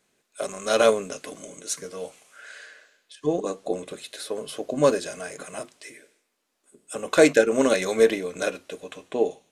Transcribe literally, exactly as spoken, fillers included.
あの、習うんだと思うんですけど、小学校の時ってそ、そこまでじゃないかなっていう。あの、書いてあるものが読めるようになるってことと、